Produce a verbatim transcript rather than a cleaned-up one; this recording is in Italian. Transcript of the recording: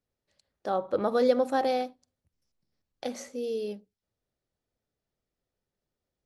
Top, ma vogliamo fare... Eh sì,